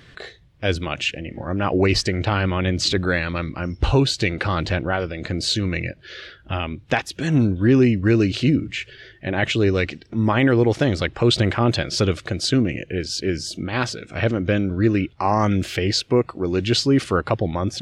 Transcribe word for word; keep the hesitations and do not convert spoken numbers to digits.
as much anymore. I'm not wasting time on Instagram. I'm I'm posting content rather than consuming it. Um, that's been really, really huge. And actually, like, minor little things like posting content instead of consuming it is is massive. I haven't been really on Facebook religiously for a couple months